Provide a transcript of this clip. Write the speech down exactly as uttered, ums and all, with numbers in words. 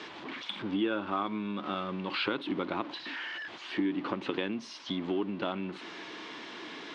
Wir haben ähm, noch Shirts über gehabt für die Konferenz. Die wurden dann